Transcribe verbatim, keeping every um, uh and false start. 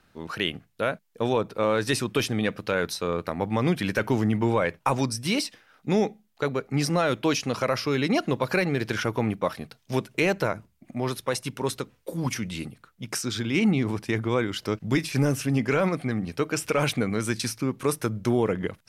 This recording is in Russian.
хрень, да? Вот, здесь вот точно меня пытаются там обмануть, или такого не бывает. А вот здесь, ну, как бы не знаю точно, хорошо или нет, но, по крайней мере, трешаком не пахнет. Вот это может спасти просто кучу денег. И, к сожалению, вот я говорю, что быть финансово неграмотным не только страшно, но и зачастую просто дорого.